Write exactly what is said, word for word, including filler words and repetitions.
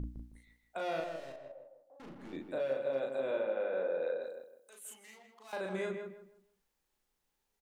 Uh, porque uh, uh, uh, assumiu claramente